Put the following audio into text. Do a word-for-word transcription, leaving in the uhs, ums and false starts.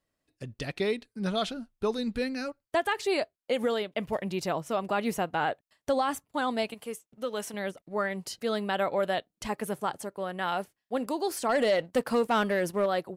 a decade, Natasha, building Bing out? That's actually a really important detail. So I'm glad you said that. The last point I'll make, in case the listeners weren't feeling meta or that tech is a flat circle enough, when Google started, the co-founders were like,